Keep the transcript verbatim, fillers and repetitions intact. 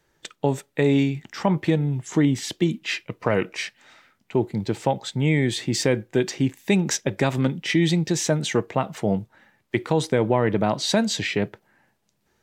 of a Trumpian free speech approach. Talking to Fox News, he said that he thinks a government choosing to censor a platform because they're worried about censorship